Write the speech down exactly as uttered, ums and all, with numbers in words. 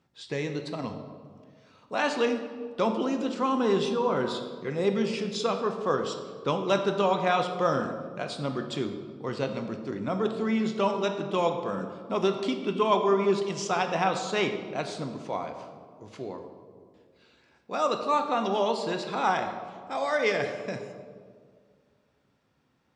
Stay in the tunnel. Lastly, don't believe the trauma is yours. Your neighbors should suffer first. Don't let the doghouse burn. That's number two. Or is that number three? Number three is don't let the dog burn. No, the, keep the dog where he is inside the house safe. That's number five or four. Well, the clock on the wall says, hi, how are you?